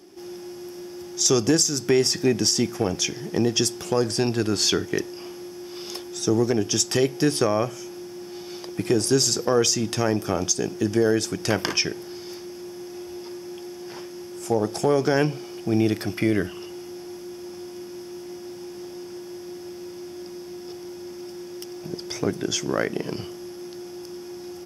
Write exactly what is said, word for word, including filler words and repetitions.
So this is basically the sequencer, and it just plugs into the circuit. So we're going to just take this off, because this is R C time constant. It varies with temperature. For a coil gun, we need a computer. Let's plug this right in.